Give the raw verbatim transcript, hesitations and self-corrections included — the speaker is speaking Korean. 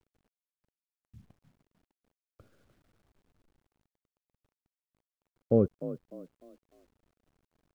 어,